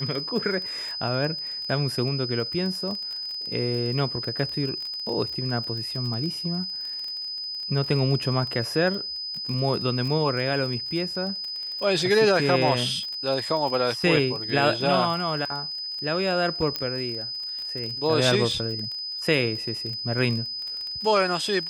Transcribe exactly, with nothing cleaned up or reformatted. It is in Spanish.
me ocurre. A ver, dame un segundo que lo pienso. Eh, no, porque acá estoy... Oh, estoy en una posición malísima. No tengo mucho más que hacer. Mu- donde muevo regalo mis piezas. Bueno, si querés la que... dejamos, la dejamos para después. Sí, porque la, ya... No, no, la, la voy a dar por perdida. Sí, ¿vos la voy a dar por perdida. Sí, sí, sí, me rindo. Bueno, sí,